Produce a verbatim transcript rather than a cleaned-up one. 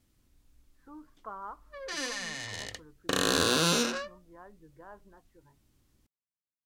SoSpa est le plus grand mondial de gaz naturel.